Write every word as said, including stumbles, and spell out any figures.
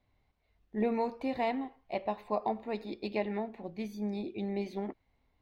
Le mot terem est parfois employé également pour désigner une maison.